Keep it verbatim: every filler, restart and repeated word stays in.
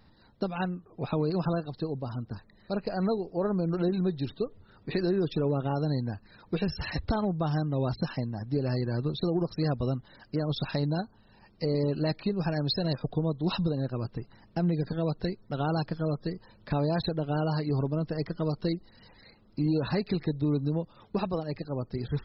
طبعا waxa weeye wax laga qabtay u baahan tahay marka anagu oran mayno dhaliil ma jirto wixii dhaliil jira waa qaadanaynaa wixii saxitaan u baahanna waa saxaynaa hadii la yiraahdo sida ugu dhaqsiyaha badan ayaan u saxaynaa ee laakiin waxaan aaminsanahay xukuumaddu wax badan ay qabatay amniga ka qabatay dhaqaalaha ka qabatay kaabayaasha dhaqaalaha iyo horumarinta ay ka qabatay iyo haykalka dawladnimo wax badan ay ka qabatay